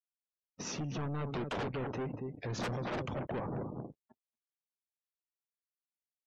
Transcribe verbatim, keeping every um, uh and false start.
S'il y en a de trop gâtés, elles se refoutront quoi!